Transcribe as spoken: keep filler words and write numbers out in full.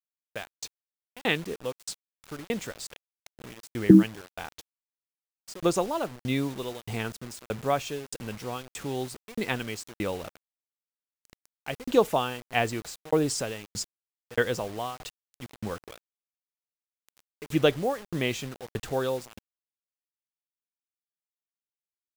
effect. And it looks pretty interesting. Let me just do a render of that. So there's a lot of new little enhancements to the brushes and the drawing tools in Anime Studio eleven. I think you'll find as you explore these settings, there is a lot you can work with. If you'd like more information or tutorials on